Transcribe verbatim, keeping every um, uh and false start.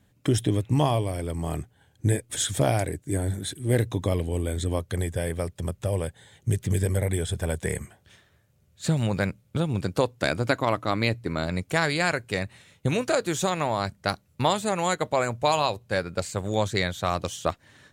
pystyvät maalailemaan ne sfäärit ja verkkokalvoillensa, vaikka niitä ei välttämättä ole, miten me radiossa täällä teemme. Se on muuten, se on muuten totta, ja tätä kun alkaa miettimään, niin käy järkeen. Ja mun täytyy sanoa, että mä oon saanut aika paljon palautteita tässä vuosien saatossa